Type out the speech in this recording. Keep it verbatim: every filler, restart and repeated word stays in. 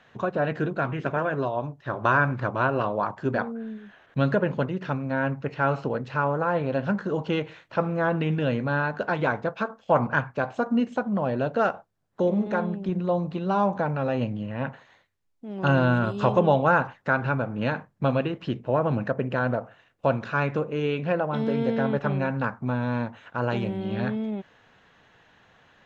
เข้าใจนะคือด้วยความที่สภาพแวดล้อมแถวบ้านแถวบ้านเราอะคืออืแบบมมันก็เป็นคนที่ทำงานเป็นชาวสวนชาวไร่ไงดังนั้นคือโอเคทำงานเหนื่อยๆมาก็อะอยากจะพักผ่อนอ่ะจัดสักนิดสักหน่อยแล้วก็อืก้มกันกินลมงกินเหล้ากันอะไรอย่างเงี้ยโอ้เอ่เขาก็มองยว่าการทำแบบเนี้ยมันไม่ได้ผิดเพราะว่ามันเหมือนกับเป็นการแบบผ่อนคลายตัวเองให้ระวัอืงตัวเองจากการไปทำงานหนัมกมาอะไรอือย่างเงี้ยม